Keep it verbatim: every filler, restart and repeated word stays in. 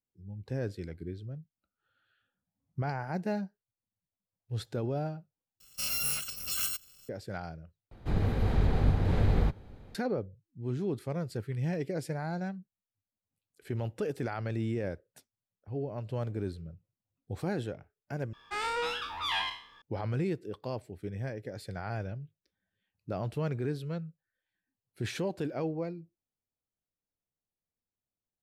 الممتاز إلى جريزمان، ما عدا مستوى كأس العالم. سبب وجود فرنسا في نهائي كأس العالم في منطقة العمليات هو أنطوان جريزمان. مفاجأة، أنا ب... وعملية إيقافه في نهائي كأس العالم لأنطوان جريزمان في الشوط الأول